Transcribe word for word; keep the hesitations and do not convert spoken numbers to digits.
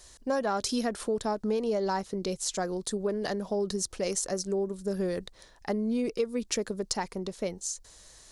No doubt he had fought out many a life and death struggle to win and hold his place as Lord of the Herd, and knew every trick of attack and defence.